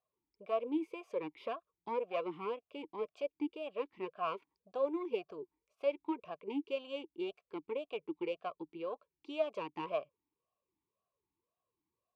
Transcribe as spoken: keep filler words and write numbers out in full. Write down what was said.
गर्मी से सुरक्षा और व्यवहार के औचित्य के रख रखाव दोनों हेतु सिर को ढकने के लिए एक कपड़े के टुकड़े का उपयोग किया जाता है।